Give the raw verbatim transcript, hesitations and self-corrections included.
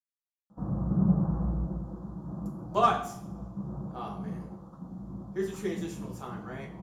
But, oh man, here's a transitional time, right?